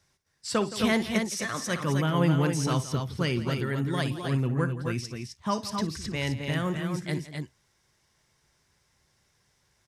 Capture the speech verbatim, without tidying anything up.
So, so Ken, Ken, it sounds like allowing oneself to play, whether in life or in the workplace, helps to expand boundaries and... and